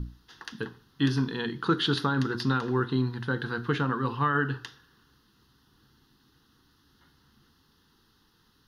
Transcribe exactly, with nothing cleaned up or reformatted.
it isn't, it clicks just fine, but it's not working. In fact, if I push on it real hard,